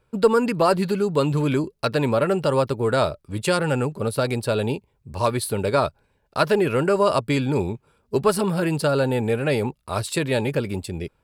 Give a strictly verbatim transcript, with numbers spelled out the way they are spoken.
కొంతమంది బాధితులు, బంధువులు అతని మరణం తర్వాత కూడా విచారణను కొనసాగించాలని భావిస్తుండగా, అతని రెండవ అప్పీలును ఉపసంహరించాలనే నిర్ణయం ఆశ్చర్యాన్ని కలిగించింది.